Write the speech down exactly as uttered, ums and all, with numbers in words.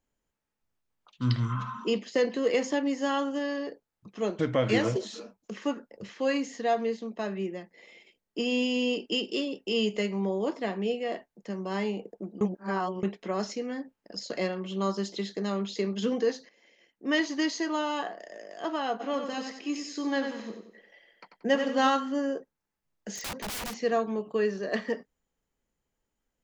Uhum. E, portanto, essa amizade, pronto, foi para a vida. Essas, foi, foi, será mesmo para a vida. E, e, e, e tenho uma outra amiga também, de um local muito próxima, éramos nós as três que andávamos sempre juntas, mas deixei lá, ah, bah, pronto, acho que isso, na, na verdade, se eu tenho que ser alguma coisa